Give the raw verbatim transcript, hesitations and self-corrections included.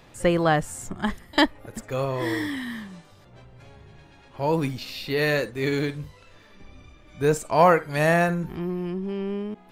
Say less. Let's go. Holy shit, dude. This arc, man. Mm-hmm.